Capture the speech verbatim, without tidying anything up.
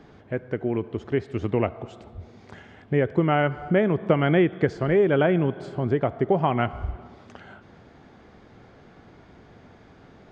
ettekuulutus Kristuse tulekust. Nii et kui me meenutame neid, kes on eele läinud, on see igati kohane.